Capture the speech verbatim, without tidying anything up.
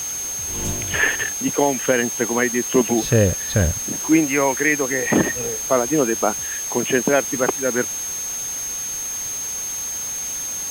di conference, come hai detto tu. Sì, sì. Quindi io credo che eh, Paladino debba concentrarsi partita per